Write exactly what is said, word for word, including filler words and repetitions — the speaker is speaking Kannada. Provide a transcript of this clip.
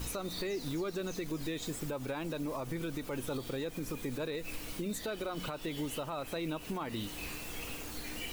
ಸಂಸ್ಥೆ ಯುವ ಜನತೆಗುದ್ದೇಶಿಸಿದ ಬ್ರ್ಯಾಂಡ್ ಅನ್ನು ಅಭಿವೃದ್ಧಿಪಡಿಸಲು ಪ್ರಯತ್ನಿಸುತ್ತಿದ್ದರೆ ಇನ್ಸ್ಟಾಗ್ರಾಂ ಖಾತೆಗೂ ಸಹ ಸೈನ್ ಅಪ್ ಮಾಡಿ.